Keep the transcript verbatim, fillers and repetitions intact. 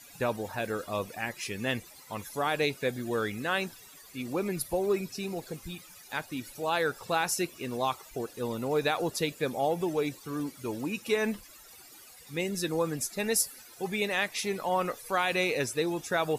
doubleheader of action. Then on Friday, February ninth, the women's bowling team will compete at the Flyer Classic in Lockport, Illinois. That will take them all the way through the weekend. Men's and women's tennis will be in action on Friday as they will travel